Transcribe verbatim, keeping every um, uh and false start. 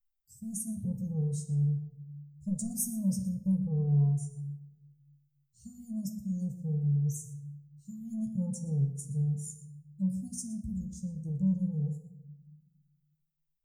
increasing ovulation, producing those happy hormones, high in those polyphenols, high in the antioxidants, increasing the production of the V D N F,